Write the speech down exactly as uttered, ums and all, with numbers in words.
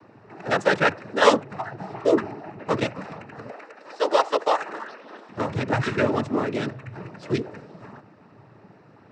So once more again, sweep.